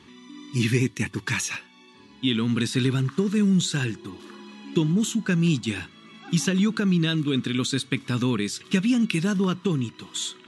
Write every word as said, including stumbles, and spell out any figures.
y vete a tu casa. Y el hombre se levantó de un salto, tomó su camilla y salió caminando entre los espectadores, que habían quedado atónitos.